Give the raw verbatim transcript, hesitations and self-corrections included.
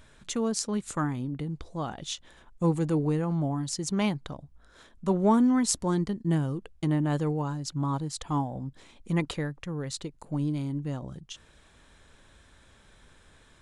sumptuously framed in plush over the Widow Morris's mantel, the one resplendent note in an otherwise modest home in a characteristic Queen Anne village.